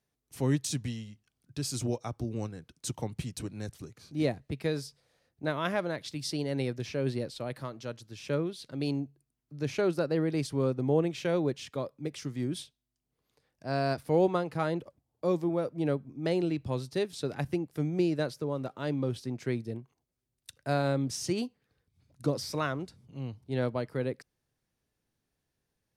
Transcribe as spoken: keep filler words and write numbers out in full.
for it to be, this is what Apple wanted to compete with Netflix. Yeah, because now I haven't actually seen any of the shows yet, so I can't judge the shows. I mean, the shows that they released were The Morning Show, which got mixed reviews. Uh, For All Mankind, overwhel- you know, mainly positive. So I think for me, that's the one that I'm most intrigued in. Um, C got slammed, mm. you know, by critics.